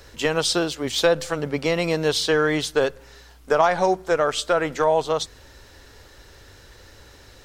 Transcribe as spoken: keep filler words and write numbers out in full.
Genesis, we've said from the beginning in this series that, that I hope that our study draws us